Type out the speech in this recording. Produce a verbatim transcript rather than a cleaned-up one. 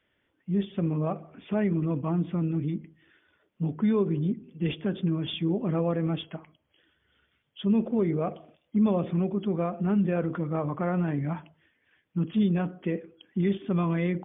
イエス様は最後の晩餐の日、木曜日に弟子たちの足を洗われました。その行為は、今はそのことが何であるかがわからないが、後になってイエス様が栄